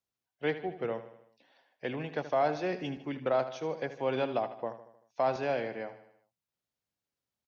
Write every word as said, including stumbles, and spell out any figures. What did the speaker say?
Recupero: è l'unica fase in cui il braccio è fuori dall'acqua, fase aerea.